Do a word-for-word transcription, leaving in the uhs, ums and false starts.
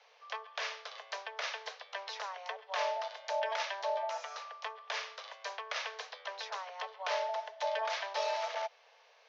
Triad one. Triad one.